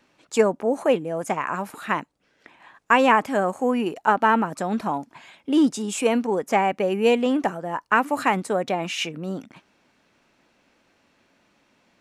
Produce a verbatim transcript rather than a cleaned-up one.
就不会留在阿富汗。阿亚特呼吁奥巴马总统立即宣布在北约领导的阿富汗作战使命。